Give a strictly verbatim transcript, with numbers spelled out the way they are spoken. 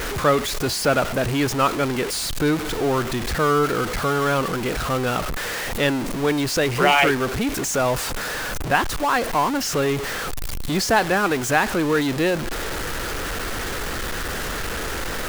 approach the setup that he is not going to get spooked or deterred or turn around or get hung up. And when you say history right. repeats itself, that's why, honestly, you sat down exactly where you did